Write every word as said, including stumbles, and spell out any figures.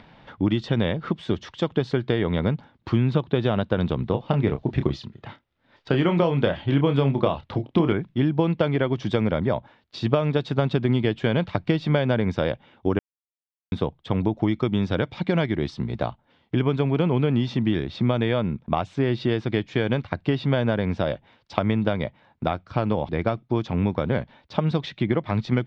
우리 체내에 흡수, 축적됐을 때의 영향은 분석되지 않았다는 점도 한계로 꼽히고 있습니다. 자, 이런 가운데 일본 정부가 독도를 일본 땅이라고 주장을 하며 지방자치단체 등이 개최하는 다케시마의 날 행사에 올해 연속 정부 고위급 인사를 파견하기로 했습니다. 일본 정부는 오는 이십일 시마네현 마스에시에서 개최하는 다케시마의 날 행사에 자민당의 나카노 내각부 정무관을 참석시키기로 방침을